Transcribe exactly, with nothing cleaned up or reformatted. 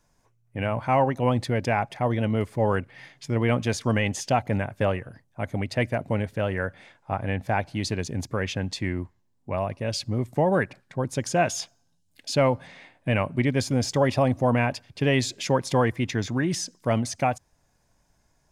You know, how are we going to adapt? How are we going to move forward so that we don't just remain stuck in that failure? How can we take that point of failure uh, and in fact use it as inspiration to, well, I guess, move forward towards success? So, you know, we do this in the storytelling format. Today's short story features Reese from Scotts.